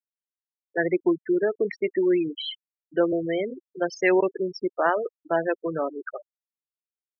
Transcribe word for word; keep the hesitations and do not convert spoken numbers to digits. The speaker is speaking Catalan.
L'agricultura constituïx, de moment, la seua principal base econòmica.